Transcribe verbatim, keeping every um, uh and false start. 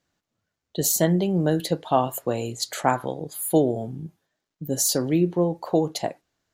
Descending motor pathways travel form the cerebral cortex.